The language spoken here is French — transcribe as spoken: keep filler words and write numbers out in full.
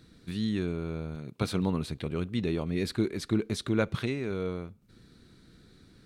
vie, euh, pas seulement dans le secteur du rugby d'ailleurs, mais est-ce que, est-ce que, est-ce que l'après, euh,